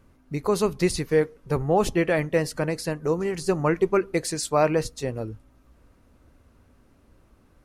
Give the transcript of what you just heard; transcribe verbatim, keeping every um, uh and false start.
Because of this effect, the most data-intense connection dominates the multiple-access wireless channel.